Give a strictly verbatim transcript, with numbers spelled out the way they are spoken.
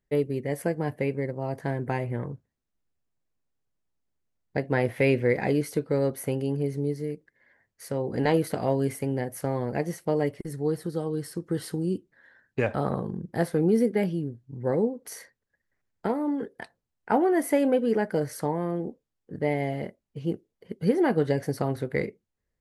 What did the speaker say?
Baby, that's like my favorite of all time by him. Like my favorite. I used to grow up singing his music. So, and I used to always sing that song. I just felt like his voice was always super sweet. Yeah. Um, as for music that he wrote, um, I want to say maybe like a song that he his Michael Jackson songs were great.